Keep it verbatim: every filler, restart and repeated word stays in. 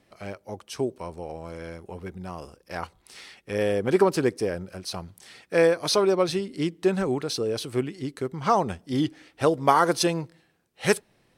af oktober, hvor, øh, hvor webinaret er. Øh, men det kommer til at ligge derinde alt sammen. Øh, og så vil jeg bare sige, at i den her uge, der sidder jeg selvfølgelig i København i Help Marketing Head